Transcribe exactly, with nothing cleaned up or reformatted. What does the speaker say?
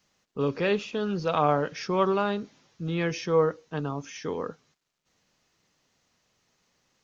Locations are shoreline, nearshore and offshore.